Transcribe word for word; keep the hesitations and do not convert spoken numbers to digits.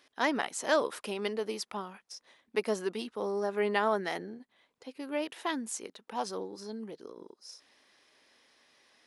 I myself came into these parts because the people, every now and then, take a great fancy to puzzles and riddles.